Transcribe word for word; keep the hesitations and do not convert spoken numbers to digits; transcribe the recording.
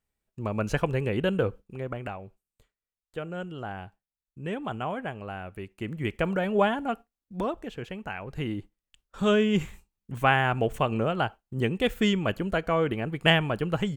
mà mình sẽ không thể nghĩ đến được ngay ban đầu. Cho nên là nếu mà nói rằng là việc kiểm duyệt cấm đoán quá nó bóp cái sự sáng tạo thì hơi... Và một phần nữa là những cái phim mà chúng ta coi điện ảnh Việt Nam mà chúng ta thấy